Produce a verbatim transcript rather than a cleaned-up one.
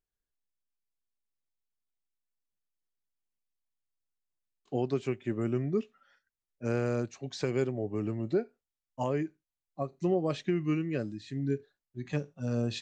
O da çok iyi bölümdür. Ee, çok severim o bölümü de. Ay, aklıma başka bir bölüm geldi. Şimdi Rick, and- e,